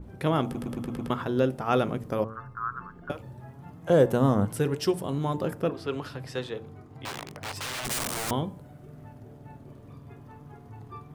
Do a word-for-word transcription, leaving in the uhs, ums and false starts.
كمان محلل تعلم اكثر. ايه تماما، تصير بتشوف انماط اكثر، بصير مخك يسجل انماط